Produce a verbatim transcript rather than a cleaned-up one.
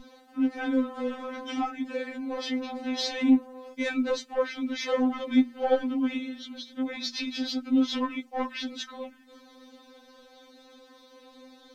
The tenor Lord Johnny Day in Washington, D C In this portion of the show will be Paul Louise. Mister Louise teaches at the Missouri Orchestra School.